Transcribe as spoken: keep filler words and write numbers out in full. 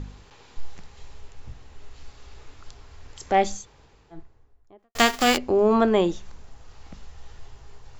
Спасибо. Это такой умный.